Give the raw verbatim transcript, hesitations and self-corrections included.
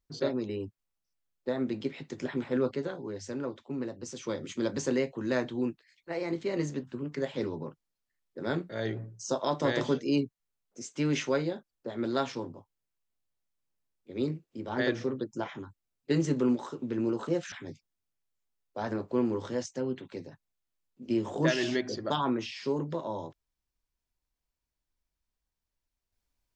ده بتعمل ايه؟ تعمل بتجيب حته لحمه حلوه كده، ويا سلام لو تكون ملبسه شويه، مش ملبسه اللي هي كلها دهون، لا يعني فيها نسبه دهون كده حلوه برضه. تمام. ايوه تسقطها، تاخد ماشي. ايه، تستوي شويه، تعمل لها شوربه. جميل، يبقى عندك حلو. شوربه لحمه. تنزل بالمخ... بالملوخيه في اللحمه دي. بعد ما تكون الملوخيه استوت وكده، تعمل بيخش ميكس بقى. طعم الشوربه اه